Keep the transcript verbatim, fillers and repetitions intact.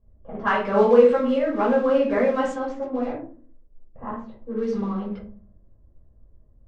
Can't I go away from here, run away, bury myself somewhere? Passed through his mind.